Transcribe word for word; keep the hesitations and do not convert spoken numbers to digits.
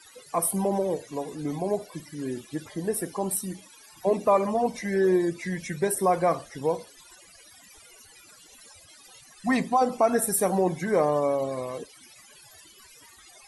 à ce moment, le moment que tu es déprimé, c'est comme si mentalement tu es, tu, tu baisses la garde, tu vois. Oui, pas, pas nécessairement dû à,